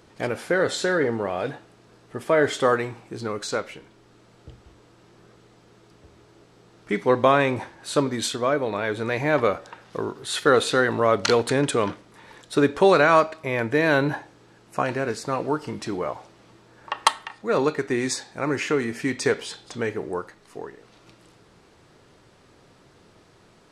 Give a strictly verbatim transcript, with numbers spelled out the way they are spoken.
And a ferrocerium rod for fire starting is no exception. People are buying some of these survival knives and they have a, a ferrocerium rod built into them. So they pull it out and then find out it's not working too well. We're going to look at these and I'm going to show you a few tips to make it work for you.